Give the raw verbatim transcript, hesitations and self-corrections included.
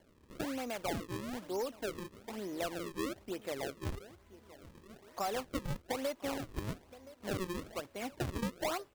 मैंने दो lemon juice ये चला कॉलर से लेते हैं करते हैं